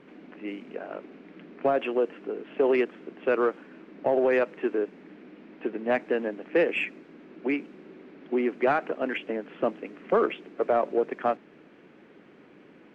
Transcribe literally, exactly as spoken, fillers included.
the uh, flagellates, the ciliates, et cetera, all the way up to the to the nectin and the fish, we we have got to understand something first about what the con